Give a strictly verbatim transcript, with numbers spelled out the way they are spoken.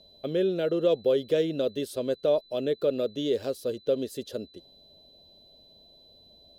ତାମିଲନାଡୁର ବୈଗାଇ ନଦୀ ସମେତ ଅନେକ ନଦୀ ଏହା ସହିତ ମିଶିଛନ୍ତି।